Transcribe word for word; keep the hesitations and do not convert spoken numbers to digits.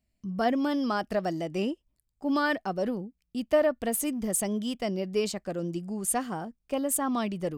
ಬರ್ಮನ್ ಮಾತ್ರವಲ್ಲದೆ, ಕುಮಾರ್ ಅವರು ಇತರ ಪ್ರಸಿದ್ಧ ಸಂಗೀತ ನಿರ್ದೇಶಕರೊಂದಿಗೂ ಸಹ ಕೆಲಸ ಮಾಡಿದರು.